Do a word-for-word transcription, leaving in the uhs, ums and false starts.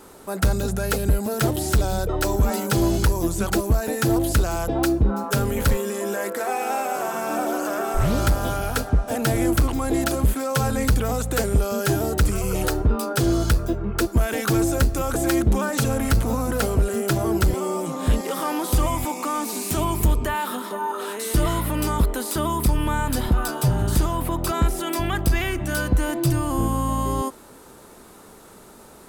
Want anders dan je nummer op slaat. Oh, why you won't go? Zeg me waar dit op slaat. Got me feeling like ah. En nee, je vroeg me niet te veel, alleen trust en loyalty. Maar ik was een toxic boy, sorry, pure blame on me. Je gaf me zoveel kansen, zoveel dagen. Zoveel nachten, zoveel maanden. Zoveel kansen om het beter te doen.